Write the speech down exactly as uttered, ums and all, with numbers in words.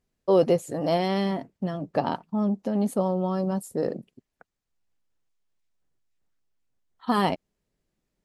そうですね。なんか、本当にそう思います。はい。